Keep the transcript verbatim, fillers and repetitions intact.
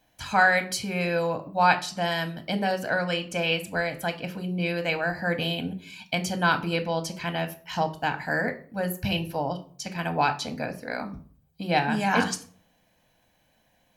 hard to watch them in those early days where it's like if we knew they were hurting and to not be able to kind of help that hurt was painful to kind of watch and go through. Yeah. Yeah. It just,